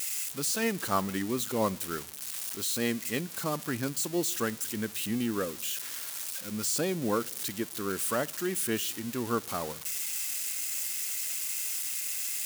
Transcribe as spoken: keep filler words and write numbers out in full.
The same comedy was gone through, the same incomprehensible strength in a puny roach, and the same work to get the refractory fish into her power.